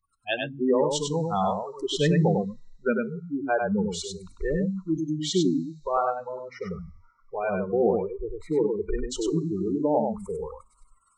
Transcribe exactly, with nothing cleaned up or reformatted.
And we also know how, at the same moment, remnant who had no sin then was received by Mount Sinai, while a boy, the cure that they so eagerly longed for.